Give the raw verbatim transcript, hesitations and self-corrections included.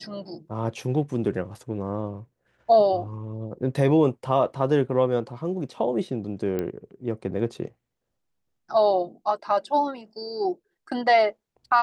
중국. 아, 중국 분들이랑 갔구나. 어, 아, 대부분 다, 다들 그러면 다 한국이 처음이신 분들이었겠네, 그치? 어, 아, 다 처음이고. 근데 다